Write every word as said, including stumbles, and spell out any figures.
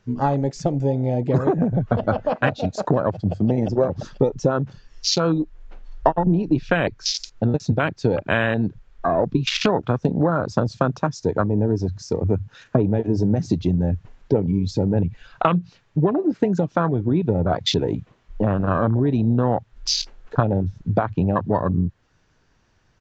I make something, uh, Gary. Actually, it's quite often for me as well. But um, so I'll mute the effects and listen back to it, and I'll be shocked. I think, wow, it sounds fantastic. I mean, there is a sort of a, hey, maybe there's a message in there. Don't use so many. Um, one of the things I found with reverb, actually, and I'm really not kind of backing up what I'm